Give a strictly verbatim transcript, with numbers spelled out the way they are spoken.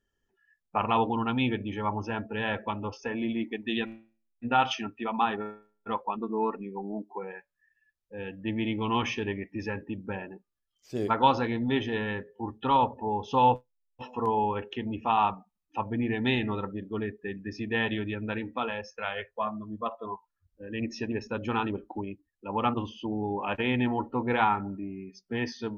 Parlavo con un amico e dicevamo sempre, eh, quando stai lì, lì che devi andarci non ti va mai, però quando torni comunque eh, devi riconoscere che ti senti bene. Sì. La cosa che invece purtroppo soffro e che mi fa, fa venire meno, tra virgolette, il desiderio di andare in palestra è quando mi partono eh, le iniziative stagionali, per cui lavorando su arene molto grandi, spesso e